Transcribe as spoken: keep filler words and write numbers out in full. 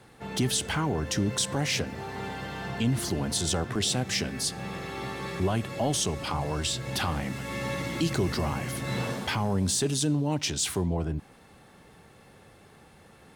gives power to expression, influences our perceptions. Light also powers time. EcoDrive, powering Citizen watches for more than